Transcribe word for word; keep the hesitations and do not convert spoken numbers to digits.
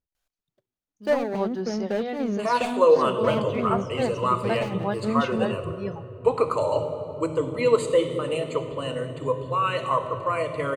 Nombre de ses Cash réalisations flow on selon rental une properties in thèse du Lafayette patrimoine is harder than culturel de ever. l'Iran. Book a call with the real estate financial planner to apply our proprietary